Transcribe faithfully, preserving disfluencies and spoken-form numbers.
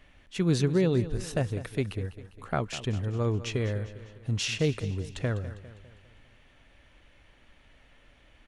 She was a really pathetic figure, crouched in her low chair and shaken with terror.